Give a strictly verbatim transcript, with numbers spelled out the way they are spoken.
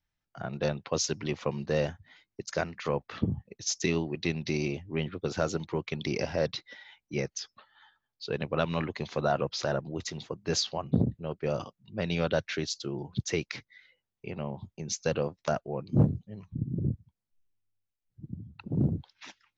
and then possibly from there it can drop. It's still within the range because it hasn't broken the ahead yet. So anyway, I'm not looking for that upside. I'm waiting for this one. You know, there are many other trades to take, you know, instead of that one. You know.